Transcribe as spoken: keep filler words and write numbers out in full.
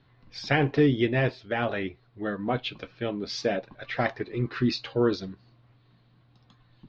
Santa Ynez Valley, where much of the film was set, attracted increased tourism.